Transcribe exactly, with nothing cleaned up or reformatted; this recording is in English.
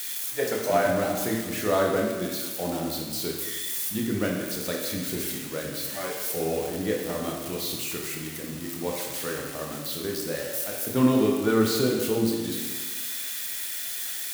Get a fire. I think I'm sure I rented it on Amazon, so you can rent it, so it's like two fifty to rent, right. Or you can get Paramount Plus subscription, you can you can watch for free on Paramount, so it's there. I, I don't know, there are certain films that you just